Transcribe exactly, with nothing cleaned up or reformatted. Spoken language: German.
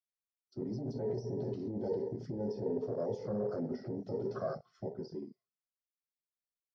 Zu diesem Zweck ist in der gegenwärtigen Finanziellen Vorausschau ein bestimmter Betrag vorgesehen.